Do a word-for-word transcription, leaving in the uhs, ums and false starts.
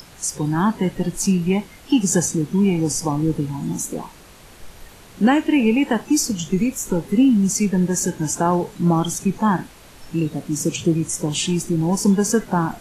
sponate ter cilje, ki jih zasledujejo svojo dejavnostjo. Najprej je leta tisoč devetsto triinsedemdeset nastal Morski park, leta tisoč devetsto šestinosemdeset pa